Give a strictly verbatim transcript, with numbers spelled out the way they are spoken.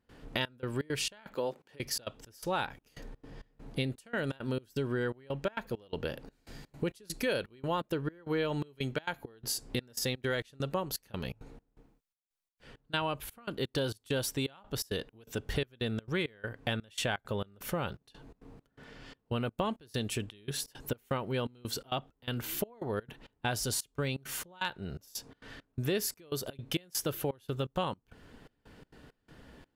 and the rear shackle picks up the slack. In turn, that moves the rear wheel back a little bit, which is good. We want the rear wheel moving backwards in the same direction the bump's coming. Now up front, it does just the opposite, with the pivot in the rear and the shackle in the front. When a bump is introduced, the front wheel moves up and forward as the spring flattens. This goes against the force of the bump.